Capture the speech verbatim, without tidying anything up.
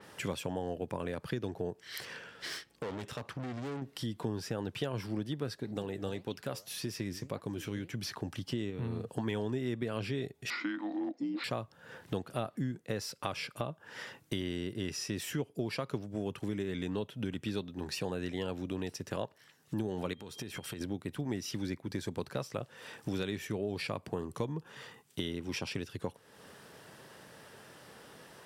tu vas sûrement en reparler après, donc on, on mettra tous les liens qui concernent Pierre, je vous le dis, parce que dans les, dans les podcasts, tu sais, c'est, c'est pas comme sur YouTube, c'est compliqué, mmh. euh, mais on est hébergé chez Ocha, donc A U S H A, et, et c'est sur Ocha que vous pouvez retrouver les, les notes de l'épisode, donc si on a des liens à vous donner, et cetera. Nous, on va les poster sur Facebook et tout, mais si vous écoutez ce podcast-là, vous allez sur ocha point com et vous cherchez les tricorps.